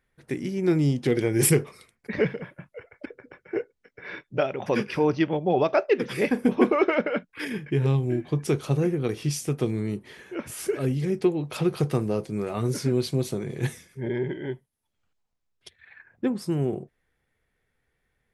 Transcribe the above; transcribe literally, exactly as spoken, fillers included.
で、いいのにって言われたんですよ。なるほど。教授ももう分かってるんですね。いや、もうこっちは課題だから必死だったのに、すあ、意外と軽かったんだっていうので安心をしましたね。うん。でもその、